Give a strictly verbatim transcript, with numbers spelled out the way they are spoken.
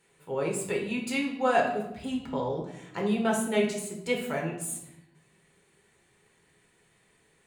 voice, but you do work with people and you must notice a difference